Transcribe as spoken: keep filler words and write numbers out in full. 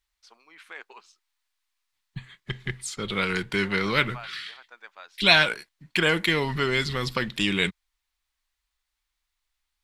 Son muy feos. Son realmente Es feos. bastante Bueno, fácil, es bastante fácil. claro, creo que un bebé es más factible.